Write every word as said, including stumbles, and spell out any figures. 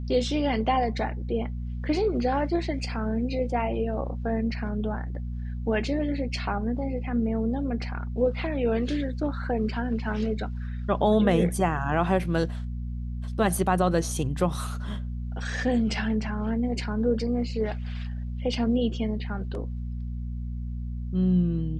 也是一个很大的转变。可是你知道，就是长指甲也有分长短的，我这个就是长的，但是它没有那么长。我看有人就是做很长很长那种，然后欧美甲，然后还有什么乱七八糟的形状，很长很长啊，那个长度真的是非常逆天的长度。嗯，